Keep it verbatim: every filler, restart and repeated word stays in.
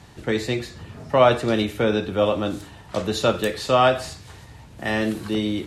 precincts prior to any further development of the subject sites, and the